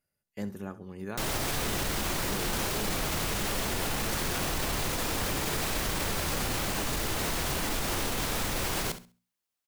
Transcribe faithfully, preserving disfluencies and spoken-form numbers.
entre la comunidad.